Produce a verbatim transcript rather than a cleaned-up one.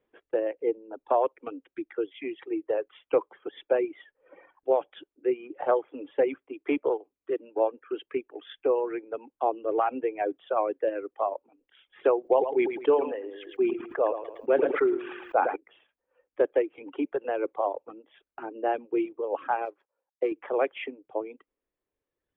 uh, in an apartment, because usually they're stuck for space. What the health and safety people didn't want was people storing them on the landing outside their apartments. So what we've done is we've got weatherproof bags that they can keep in their apartments, and then we will have a collection point